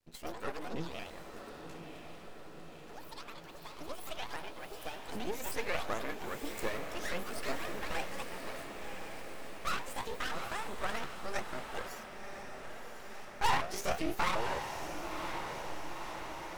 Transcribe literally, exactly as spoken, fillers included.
Just a few followers.